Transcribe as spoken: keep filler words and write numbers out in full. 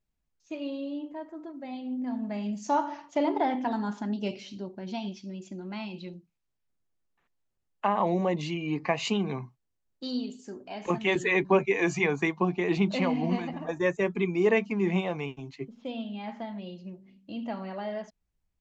Sim, tá tudo bem também. Só, você lembra daquela nossa amiga que estudou com a gente no ensino médio? Ah, uma de cachinho? Isso, essa Porque, se- mesmo. porque, assim, eu sei porque a gente tinha algumas, mas essa é a primeira que me vem à mente. Sim, essa mesmo. Então, ela era